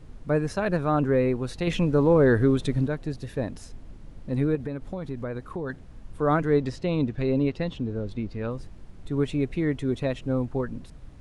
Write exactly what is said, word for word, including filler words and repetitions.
By the side of Andre was stationed the lawyer who was to conduct his defense, and who had been appointed by the court, for Andre disdained to pay any attention to those details, to which he appeared to attach no importance.